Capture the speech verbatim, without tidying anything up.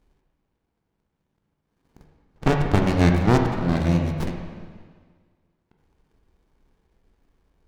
Как поменять лак на велике?